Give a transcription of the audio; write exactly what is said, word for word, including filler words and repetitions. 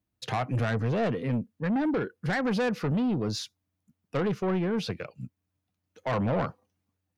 taught in driver's ed. And remember, driver's ed for me was thirty, forty years ago or more.